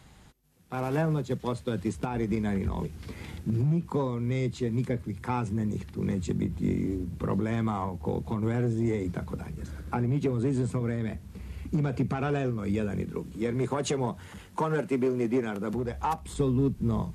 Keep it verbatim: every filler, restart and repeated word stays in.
Paralelno će postojati stari dinar i novi. Niko neće, nikakvih kaznenih, tu neće biti problema oko konverzije i tako dalje. Ali mi ćemo za izvesno vreme imati paralelno jedan i drugi. Jer mi hoćemo konvertibilni dinar da bude apsolutno